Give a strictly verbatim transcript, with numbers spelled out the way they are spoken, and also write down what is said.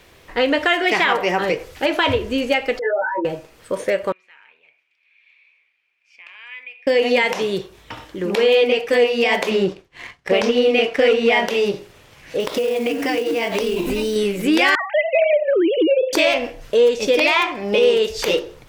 Aí me cargo já. Aí falei, dizia que eu ayad. Faut faire comme ça ayad. Shane que yadi, luene que yadi, canine que yadi, ekene que yadi, dizia. Che, eche, eche.